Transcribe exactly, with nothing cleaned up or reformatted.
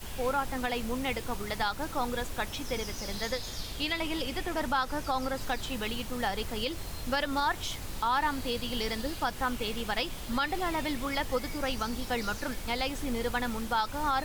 போராட்டங்களை முன்னெடுக்க உள்ளதாக காங்கிரஸ் கட்சி தெரிவித்திருந்தது. இந்நிலையில் இது தொடர்பாக காங்கிரஸ் கட்சி வெளியிட்டுள்ள அறிக்கையில், வரும் மார்ச் ஆறாம் தேதியில் இருந்து பத்தாம் தேதி வரை மண்டல அளவில் உள்ள பொதுத்துறை வங்கிகள் மற்றும் எல் ஐ சி நிறுவனம் முன்பாக